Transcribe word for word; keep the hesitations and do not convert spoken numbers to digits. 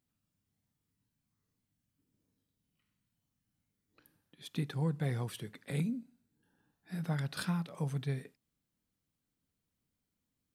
Dus dit hoort bij hoofdstuk één, waar het gaat over de